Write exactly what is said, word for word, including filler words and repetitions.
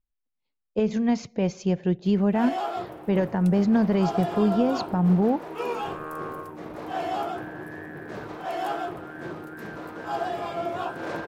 És una espècie frugívora, però també es nodreix de fulles, bambú.